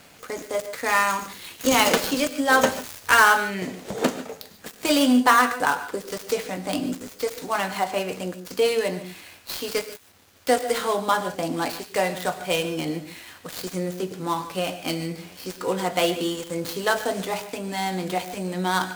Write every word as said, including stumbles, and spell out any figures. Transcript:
Princess Crown. You know, she just loves um, filling bags up with just different things. It's just one of her favourite things to do, and she just does the whole mother thing, like she's going shopping and or she's in the supermarket and she's got all her babies and she loves undressing them and dressing them up.